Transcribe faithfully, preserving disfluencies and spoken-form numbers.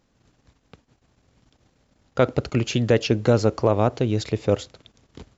как подключить датчик газа к лавато если first